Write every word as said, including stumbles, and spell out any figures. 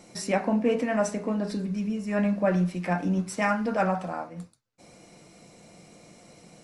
sia completi nella seconda suddivisione in qualifica, iniziando dalla trave.